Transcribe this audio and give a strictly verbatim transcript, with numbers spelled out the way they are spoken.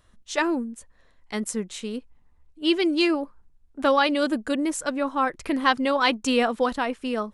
"Jones," answered she, "even you, though I know the goodness of your heart, can have no idea of what I feel.